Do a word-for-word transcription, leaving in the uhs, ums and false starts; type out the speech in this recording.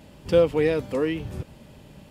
Tough, we had three.